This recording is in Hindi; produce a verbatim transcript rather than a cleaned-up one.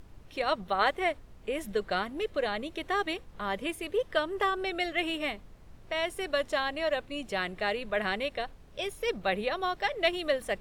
क्या बात है! इस दुकान में पुरानी किताबें आधे से भी कम दाम में मिल रही हैं। पैसे बचाने और अपनी जानकारी बढ़ाने का इससे बढ़िया मौका नहीं मिल सकता।